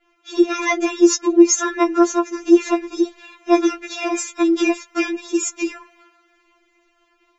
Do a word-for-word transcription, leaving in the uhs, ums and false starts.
He had his full some members of the family, and appears and give them his due.